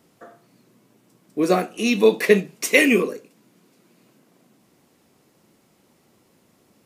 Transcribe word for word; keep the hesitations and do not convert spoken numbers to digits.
was on evil continually.